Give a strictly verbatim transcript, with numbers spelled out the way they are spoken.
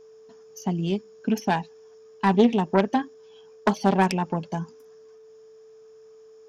salir, cruzar, abrir la puerta o cerrar la puerta.